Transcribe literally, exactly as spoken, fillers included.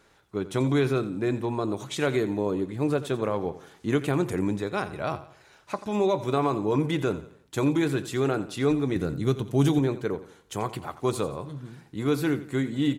그 정부에서 낸 돈만 확실하게 뭐 여기 형사처벌하고 이렇게 하면 될 문제가 아니라 학부모가 부담한 원비든 정부에서 지원한 지원금이든 이것도 보조금 형태로 정확히 바꿔서 이것을 이